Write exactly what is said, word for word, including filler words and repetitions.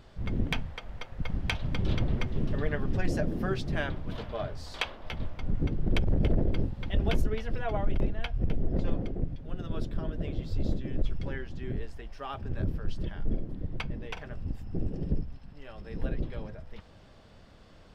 And we're gonna replace that first temp with a buzz. And what's the reason for that? Why are we doing that? So one of the most common things you see students or players do is they drop in that first tap and they kind of, you know, they let it go without thinking.